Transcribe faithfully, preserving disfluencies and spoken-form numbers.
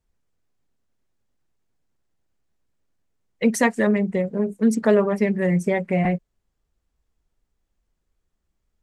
Exactamente. Un, un psicólogo siempre decía que hay